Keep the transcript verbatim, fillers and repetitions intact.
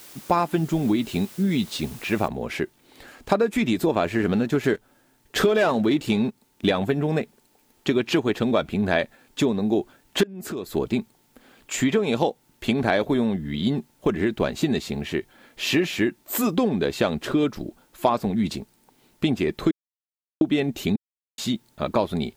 八分钟违停预警执法模式。它的具体做法是什么呢？就是车辆违停两分钟内，这个智慧城管平台就能够侦测锁定，取证以后，平台会用语音或者是短信的形式，实时自动的向车主发送预警，并且推周边停息啊，告诉你